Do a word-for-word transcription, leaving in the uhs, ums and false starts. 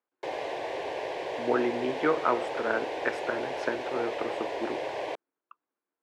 Molinillo Austral está en el centro de otro subgrupo.